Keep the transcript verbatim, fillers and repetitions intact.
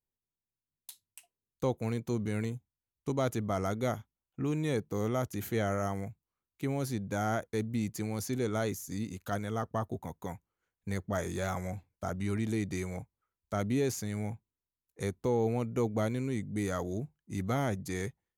Tọkùnrin tobìnrin tó bá ti bàlágà ló ní ẹ̀tọ́ láti fẹ́ ara wọn kí wọ́n sì dá ẹbí tiwọn sílẹ̀ láìsí ìkánilápákò kankan nípa ẹ̀yà wọn tàbí orílẹ̀-èdè wọn tàbí ẹ̀sìn wọn. Ẹ̀tọ́ wọn dọ́gba nínú ìgbéyàwó, ìbáà jẹ́